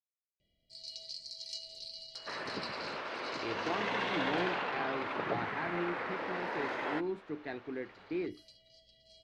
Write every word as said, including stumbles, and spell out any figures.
A quantity known as the Hamming thickness is used to calculate this.